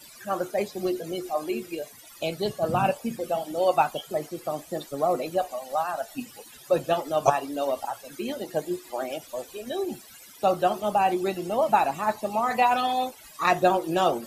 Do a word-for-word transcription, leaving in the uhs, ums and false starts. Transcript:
conversation with the Miss Olivia, and just a lot of people don't know about the place. It's on Simpson Road. They help a lot of people, but don't nobody know about the building because it's brand fucking new. So don't nobody really know about it. How Shamar got on, I don't know.